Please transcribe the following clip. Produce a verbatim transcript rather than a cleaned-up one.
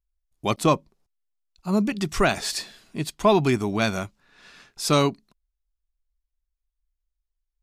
What's up? I'm a bit depressed. It's probably the weather. So